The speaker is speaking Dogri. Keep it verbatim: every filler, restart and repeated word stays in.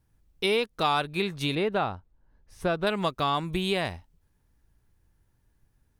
एह् कारगिल जिले दा सदर-मकाम बी ऐ।